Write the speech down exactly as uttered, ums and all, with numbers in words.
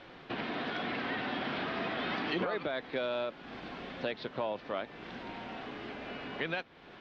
Graybeck uh, takes a call strike. In that